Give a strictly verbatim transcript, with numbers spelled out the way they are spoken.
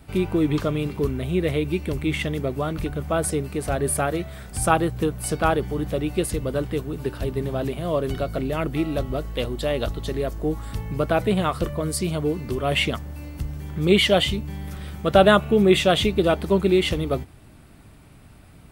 की कोई भी कमी इनको नहीं रहेगी, क्योंकि शनि भगवान की कृपा से इनके सारे सारे सारे सितारे पूरी तरीके से बदलते हुए दिखाई देने वाले हैं और इनका कल्याण भी लगभग तय हो जाएगा। तो चलिए आपको बताते हैं आखिर कौन सी हैं वो दो राशियां। मेष राशि, बता दें आपको मेष राशि के जातकों के लिए शनि भगवान